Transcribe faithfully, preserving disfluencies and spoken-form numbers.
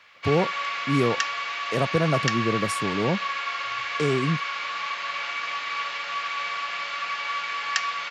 io ero appena andato a vivere da solo e in